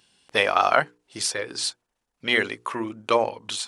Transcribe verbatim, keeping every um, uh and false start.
They are, he says, merely crude daubs.